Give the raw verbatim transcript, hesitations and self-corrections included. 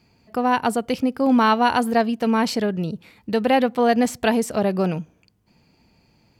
A za technikou mává a zdraví Tomáš Rodný. Dobré dopoledne z Prahy z Oregonu.